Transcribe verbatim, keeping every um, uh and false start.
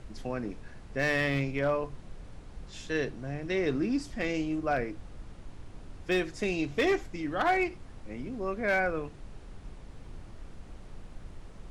twenty. Dang, yo. Shit, man. They at least paying you like fifteen fifty, right? And you look at them.